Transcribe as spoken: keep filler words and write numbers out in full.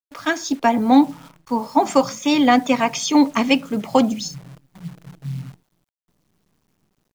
principalement pour renforcer l'interaction avec le produit.